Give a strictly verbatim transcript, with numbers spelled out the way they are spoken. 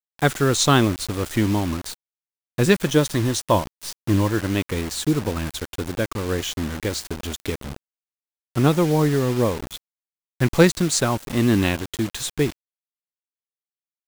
after a silence of a few moments, as if adjusting his thoughts in order to make a suitable answer to the declaration their guest had just given. Another warrior arose and placed himself in an attitude to speak.